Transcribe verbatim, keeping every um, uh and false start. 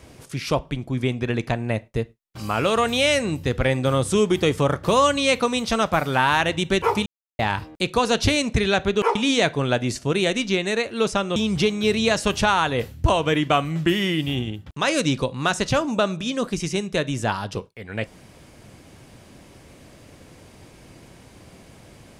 shop in cui vendere le cannette. Ma loro niente, prendono subito i forconi e cominciano a parlare di pedofilia. E cosa c'entri la pedofilia con la disforia di genere lo sanno ingegneria sociale. Poveri bambini. Ma io dico, ma se c'è un bambino che si sente a disagio, e non è